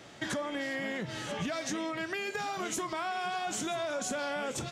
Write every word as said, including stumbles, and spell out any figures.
کنی یه جوری میدم تو مجلست